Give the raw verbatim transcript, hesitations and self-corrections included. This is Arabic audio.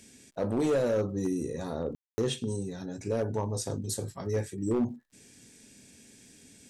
ابويا بيعيشني يعني، هتلاقي ابويا مثلا بيصرف عليها في اليوم